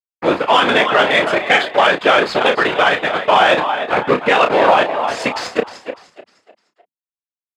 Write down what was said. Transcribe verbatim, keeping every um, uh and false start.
I'm an necromancer, cash player Joe, celebrity Dave, never fired, a good Gallagher, six steps.